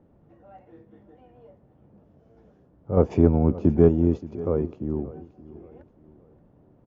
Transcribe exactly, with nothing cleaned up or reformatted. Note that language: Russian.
афина у тебя есть ай кью